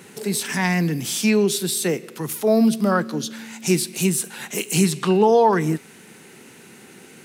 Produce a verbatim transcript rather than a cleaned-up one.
his hand and heals the sick, performs miracles. His, his, his glory